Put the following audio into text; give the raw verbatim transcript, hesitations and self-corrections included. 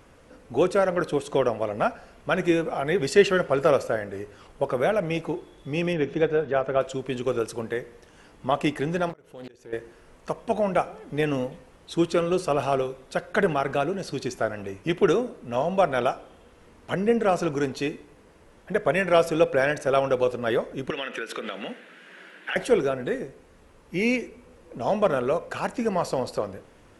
గోచారం కూడా చూసుకోవడం వలన మనకి అనే విశేషమైన ఫలితాలు వస్తాయండి. ఒకవేళ మీకు మీ మీ వ్యక్తిగత జాతకాలు చూపించుకోదలుచుకుంటే మాకు ఈ క్రింది నెంబర్కి ఫోన్ చేస్తే తప్పకుండా నేను సూచనలు సలహాలు చక్కటి మార్గాలు నేను సూచిస్తానండి. ఇప్పుడు నవంబర్ నెల పన్నెండు రాసుల గురించి, అంటే పన్నెండు రాసుల్లో ప్లానెట్స్ ఎలా ఉండబోతున్నాయో ఇప్పుడు మనం తెలుసుకుందాము. యాక్చువల్గా అండి ఈ నవంబర్ నెలలో కార్తీక మాసం వస్తుంది.